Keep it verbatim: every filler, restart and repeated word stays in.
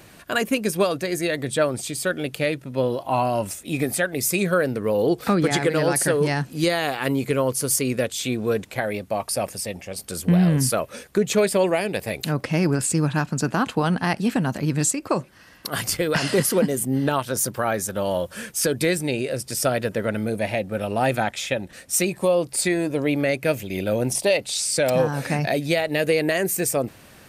And I think as well, Daisy Edgar-Jones, she's certainly capable of, you can certainly see her in the role. Oh, yeah, but you can really also, like her, yeah. yeah, and you can also see that she would carry a box office interest as well. Mm. So good choice all round, I think. Okay, we'll see what happens with that one. Uh, you have another, you have a sequel. I do, and this one is not a surprise at all. So Disney has decided they're going to move ahead with a live-action sequel to the remake of Lilo and Stitch. So, ah, okay. uh, yeah, now they announced this on